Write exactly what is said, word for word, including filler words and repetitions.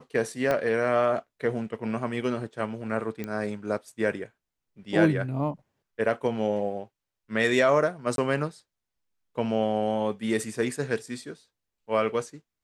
que hacía era que junto con unos amigos nos echábamos una rutina de InLabs diaria. Diaria. Uy, no. Era como media hora, más o menos, como dieciséis ejercicios o algo así.